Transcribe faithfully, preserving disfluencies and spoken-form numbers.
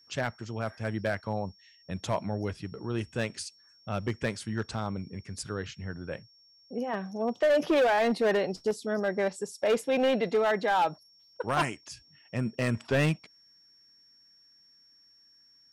chapters, we'll have to have you back on and talk more with you. But really, thanks, uh, big thanks for your time and, and consideration here today. Yeah, well, thank you. I enjoyed it. And just remember, give us the space we need to do our job. Right. And and thank